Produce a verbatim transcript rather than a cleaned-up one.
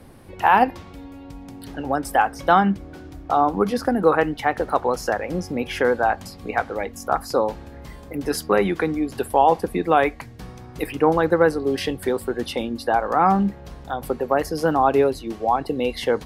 add. And once that's done, um, we're just going to go ahead and check a couple of settings, make sure that we have the right stuff. So in display, you can use default if you'd like. If you don't like the resolution, feel free to change that around. Uh, for devices and audios, you want to make sure